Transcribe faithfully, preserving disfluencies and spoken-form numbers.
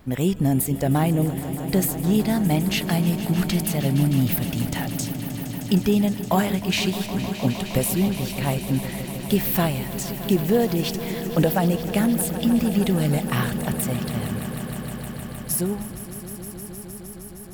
Rednern sind der Meinung, dass jeder Mensch eine gute Zeremonie verdient hat, in denen eure Geschichten und Persönlichkeiten gefeiert, gewürdigt und auf eine ganz individuelle Art erzählt werden. So